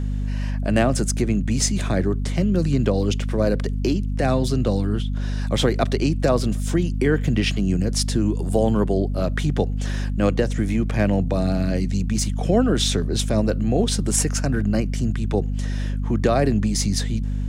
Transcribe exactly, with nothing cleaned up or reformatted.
announced it's giving B C Hydro ten million dollars to provide up to eight thousand dollars, or sorry, up to eight thousand free air conditioning units to vulnerable uh, people. Now, a death review panel by the B C Coroner's Service found that most of the six hundred nineteen people who died in B C's heat